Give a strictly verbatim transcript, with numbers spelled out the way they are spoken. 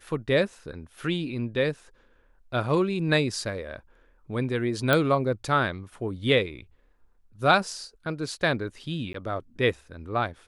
for death and free in death, a holy naysayer, when there is no longer time for yea. Thus understandeth he about death and life.